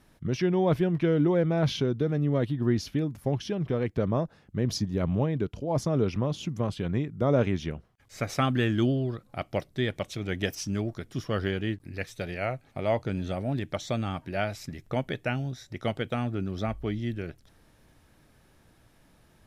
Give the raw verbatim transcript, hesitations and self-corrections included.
M. No affirme que l'O M H de Maniwaki-Gracefield fonctionne correctement, même s'il y a moins de trois cents logements subventionnés dans la région. Ça semblait lourd à porter à partir de Gatineau, que tout soit géré de l'extérieur, alors que nous avons les personnes en place, les compétences, les compétences de nos employés de